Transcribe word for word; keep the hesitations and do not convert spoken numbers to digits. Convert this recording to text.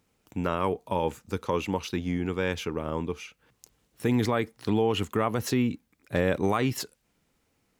now of the cosmos, the universe around us. Things like the laws of gravity, uh, light